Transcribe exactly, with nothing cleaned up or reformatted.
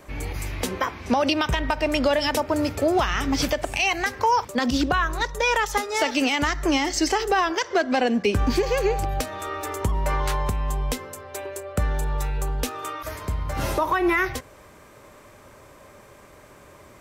Mantap. Mau dimakan pakai mie goreng ataupun mie kuah masih tetap enak kok. Nagih banget deh rasanya. Saking enaknya, susah banget buat berhenti. Pokoknya